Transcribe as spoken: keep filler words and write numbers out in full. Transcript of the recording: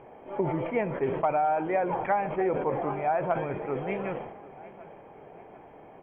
suficientes para darle alcance y oportunidades a nuestros niños